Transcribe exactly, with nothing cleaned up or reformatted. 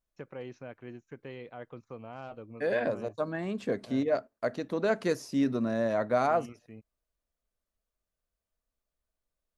é pra isso, né? Acredito que você tem ar-condicionado, algumas É, coisas mais. exatamente. É, Aqui, aqui tudo é aquecido, né? A gás. sim, sim.